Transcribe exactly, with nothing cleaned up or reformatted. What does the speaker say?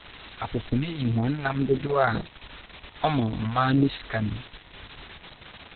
Apopone yi wɔn nam dodoɔ a ɔma mmaa no sika no.